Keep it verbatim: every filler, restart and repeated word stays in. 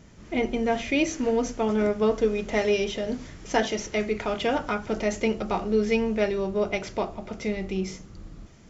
and industries most vulnerable to retaliation such as agriculture are protesting about losing valuable export opportunities